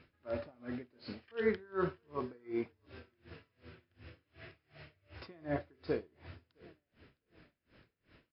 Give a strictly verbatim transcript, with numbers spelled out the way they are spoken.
By the time I get this in the freezer, will be ten after two.